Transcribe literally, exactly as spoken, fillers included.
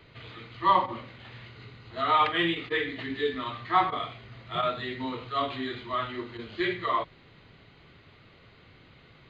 the problem. There are many things we did not cover. Uh, the most obvious one you can think of